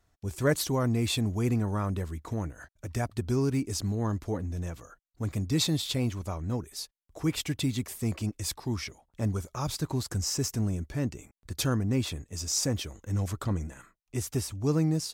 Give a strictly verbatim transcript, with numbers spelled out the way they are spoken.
With threats to our nation waiting around every corner, adaptability is more important than ever. When conditions change without notice, quick strategic thinking is crucial. And with obstacles consistently impending, determination is essential in overcoming them. It's this willingness,